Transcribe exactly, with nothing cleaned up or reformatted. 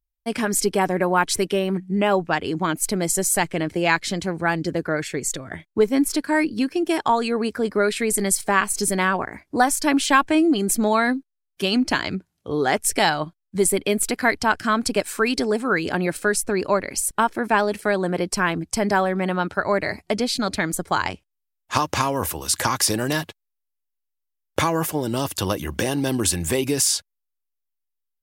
It comes together to watch the game. Nobody wants to miss a second of the action to run to the grocery store. With Instacart, you can get all your weekly groceries in as fast as an hour. Less time shopping means more game time. Let's go. Visit instacart dot com to get free delivery on your first three orders. Offer valid for a limited time. ten dollars minimum per order. Additional terms apply. How powerful is Cox Internet? Powerful enough to let your band members in Vegas,